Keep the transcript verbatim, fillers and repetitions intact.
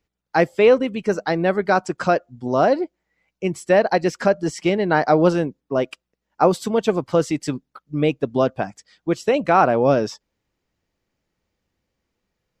I failed it because I never got to cut blood. Instead, I just cut the skin, and I, I wasn't like I was too much of a pussy to make the blood packs, which thank God I was.